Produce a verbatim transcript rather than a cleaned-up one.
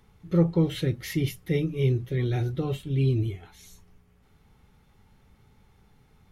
Recíprocos existen entre las dos líneas.